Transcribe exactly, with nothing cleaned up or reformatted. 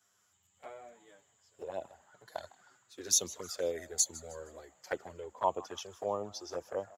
Uh, yeah. Yeah. Okay. So he does some Punse, he does some more like Taekwondo competition forms. Is that fair?